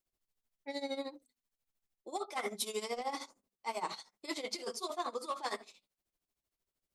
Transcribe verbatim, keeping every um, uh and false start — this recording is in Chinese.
嗯，我感觉，哎呀，就是这个做饭不做饭，